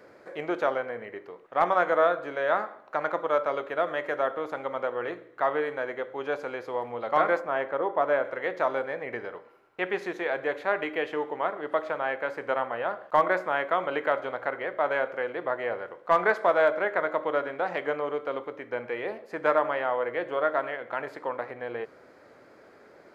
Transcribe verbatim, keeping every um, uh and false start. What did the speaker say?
ಇಂದು ಚಾಲನೆ ನೀಡಿತು. ರಾಮನಗರ ಜಿಲ್ಲೆಯ ಕನಕಪುರ ತಾಲೂಕಿನ ಮೇಕೆದಾಟು ಸಂಗಮದ ಬಳಿ ಕಾವೇರಿ ನದಿಗೆ ಪೂಜೆ ಸಲ್ಲಿಸುವ ಮೂಲಕ ಕಾಂಗ್ರೆಸ್ ನಾಯಕರು ಪಾದಯಾತ್ರೆಗೆ ಚಾಲನೆ ನೀಡಿದರು. ಕೆಪಿಸಿಸಿ ಅಧ್ಯಕ್ಷ ಡಿಕೆ ಶಿವಕುಮಾರ್, ವಿಪಕ್ಷ ನಾಯಕ ಸಿದ್ದರಾಮಯ್ಯ, ಕಾಂಗ್ರೆಸ್ ನಾಯಕ ಮಲ್ಲಿಕಾರ್ಜುನ ಖರ್ಗೆ ಪಾದಯಾತ್ರೆಯಲ್ಲಿ ಭಾಗಿಯಾದರು. ಕಾಂಗ್ರೆಸ್ ಪಾದಯಾತ್ರೆ ಕನಕಪುರದಿಂದ ಹೆಗ್ಗನೂರು ತಲುಪುತ್ತಿದ್ದಂತೆಯೇ ಸಿದ್ದರಾಮಯ್ಯ ಅವರಿಗೆ ಜ್ವರ ಕಾಣಿಸಿಕೊಂಡ ಹಿನ್ನೆಲೆ